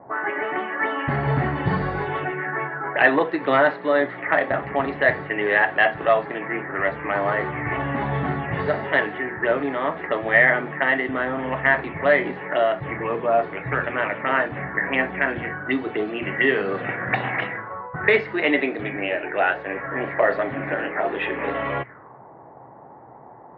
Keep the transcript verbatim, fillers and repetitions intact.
I looked at glass blowing for probably about twenty seconds and knew that that's what I was going to do for the rest of my life. I'm kind of just zoning off somewhere. I'm kind of in my own little happy place. Uh, if you blow glass for a certain amount of time, your hands kind of just do what they need to do. Basically, anything can be made out of glass, and as far as I'm concerned, it probably should be.